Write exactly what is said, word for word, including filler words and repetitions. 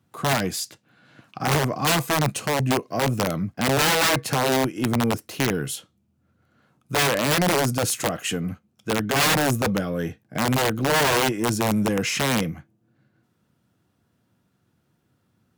Christ, I have often told you of them, and now I tell you even with tears. Their end is destruction, their God is the belly, and their glory is in their shame.